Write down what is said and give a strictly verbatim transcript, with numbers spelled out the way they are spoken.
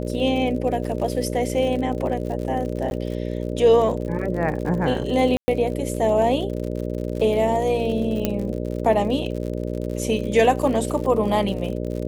quién, por acá pasó esta escena, por acá tal, tal. Yo, ah, ya, ajá. La librería que estaba ahí era de, para mí, sí, yo la conozco por un anime,